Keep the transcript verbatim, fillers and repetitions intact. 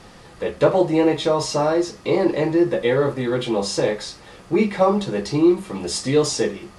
that doubled the N H L size and ended the era of the original six, we come to the team from the Steel City.